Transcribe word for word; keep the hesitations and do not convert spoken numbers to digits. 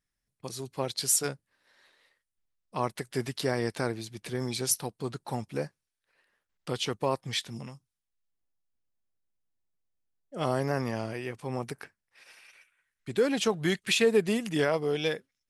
Puzzle parçası artık dedik ya yeter biz bitiremeyeceğiz. Topladık komple. Da çöpe atmıştım bunu. Aynen ya yapamadık. Bir de öyle çok büyük bir şey de değildi ya böyle.